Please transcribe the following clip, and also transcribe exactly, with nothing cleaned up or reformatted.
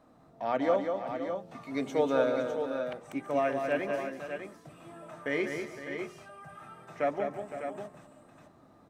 Audio. Audio. Audio. You can control, control, the, control the equalizer settings. settings. Bass. Bass. Treble. Treble.